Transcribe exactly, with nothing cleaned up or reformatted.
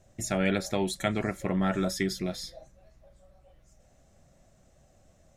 Isabel está buscando reformar las islas.